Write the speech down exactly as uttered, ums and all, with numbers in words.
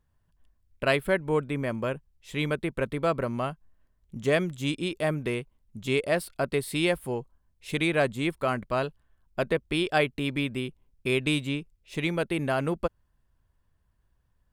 TRIFED board ਦੀ member Shrimati ਪ੍ਰਤਿਭਾ Burma, Gem ਜੀ E M ਦੇ ਜੇ ਐੱਸ ਅਤੇ ਸੀ ਐੱਫ਼ ਓ ਸ਼੍ਰੀ ਰਾਜੀਵ ਕਾਂਡਪਾਲ ਅਤੇ ਪੀ I T B the A D G Shrimati ਨਾਨੂ ਪ